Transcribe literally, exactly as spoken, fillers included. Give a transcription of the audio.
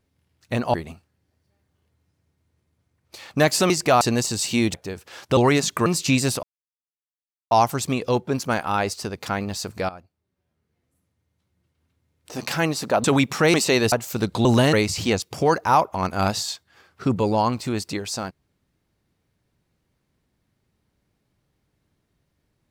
and all reading. Next, some of these guys, and this is huge, the glorious grace Jesus offers me opens my eyes to the kindness of God. To the kindness of God. So we pray, we say this, God, for the glorious grace he has poured out on us who belong to his dear Son.